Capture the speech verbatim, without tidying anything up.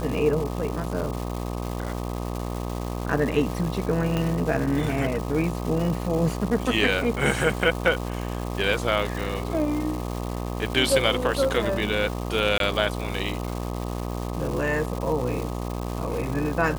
done ate a whole plate myself. I done ate two chicken wings. I done had three spoonfuls. Yeah. Yeah, that's how it goes. It do seem like the person cooking be the, the last one to eat. The last, always. Always. And it's not